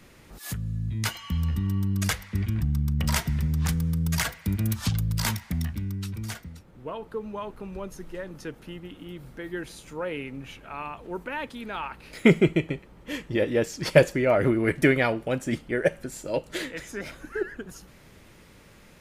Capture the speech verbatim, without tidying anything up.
Welcome, welcome once again to P V E Bigger Strange. Uh, we're back, Enoch. yeah, yes, yes, we are. We were doing our once a year episode. It's, it's